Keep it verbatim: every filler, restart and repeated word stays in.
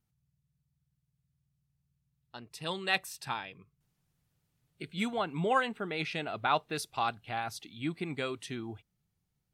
Until next time. If you want more information about this podcast, you can go to